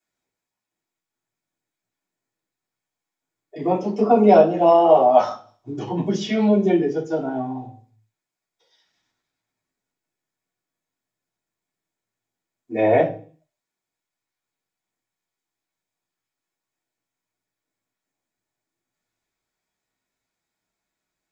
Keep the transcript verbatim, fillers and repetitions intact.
이건 독특한 게 아니라 너무 쉬운 문제를 내셨잖아요. 네.